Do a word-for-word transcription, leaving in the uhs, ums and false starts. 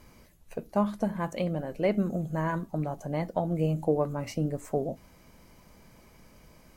Fertochte hat immen it libben ûntnaam omdat er net omgean koe mei syn gefoel.